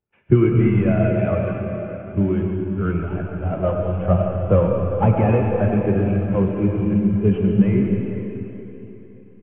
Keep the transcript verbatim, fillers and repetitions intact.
who would be, uh, you know, who would earn that, that level of trust. So I get it. I think the decision, most recent decision is made.